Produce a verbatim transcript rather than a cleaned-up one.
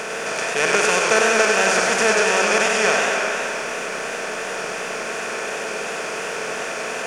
എൻ്റെ സ്വത്തനങ്ങൾ നശിപ്പിച്ചത് വന്നിരിക്കുക.